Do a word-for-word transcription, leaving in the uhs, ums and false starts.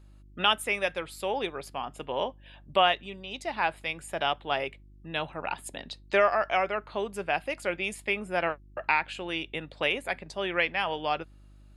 I'm not saying that they're solely responsible, but you need to have things set up like no harassment. There are are there codes of ethics? Are these things that are actually in place? I can tell you right now, a lot of